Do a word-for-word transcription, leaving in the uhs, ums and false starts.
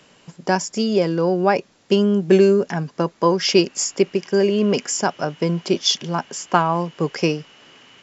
dusty yellow white pink blue and purple shades typically makes up A vintage style bouquet